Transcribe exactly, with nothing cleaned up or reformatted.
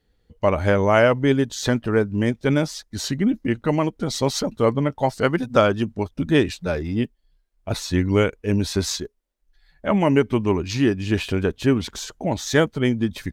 para Reliability Centered Maintenance, que significa manutenção centrada na confiabilidade em português, daí a sigla M C C. É uma metodologia de gestão de ativos que se concentra em identificar